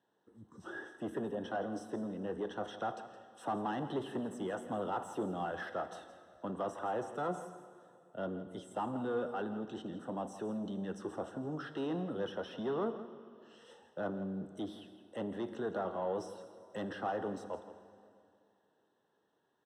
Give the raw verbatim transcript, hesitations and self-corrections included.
Wie findet die Entscheidungsfindung in der Wirtschaft statt? Vermeintlich findet sie erstmal rational statt. Und was heißt das? Ich sammle alle möglichen Informationen, die mir zur Verfügung stehen, recherchiere. Ich entwickle daraus Entscheidungsoptionen.